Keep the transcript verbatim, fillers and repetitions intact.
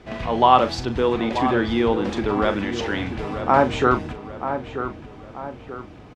a lot of stability to their yield and to their revenue stream. I'm sure, I'm sure, I'm sure.